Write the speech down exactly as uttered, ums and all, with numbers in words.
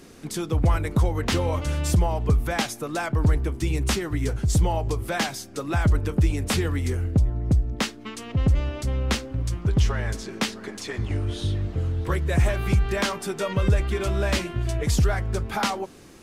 Into the winding corridor, small but vast, the labyrinth of the interior. Small but vast, the labyrinth of the interior. The transit continues. Break the heavy down to the molecular lane. Extract the power.